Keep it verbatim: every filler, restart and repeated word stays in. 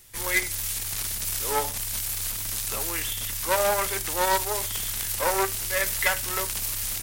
We då, så vi skål till drömmers, håll med ett kattlupp.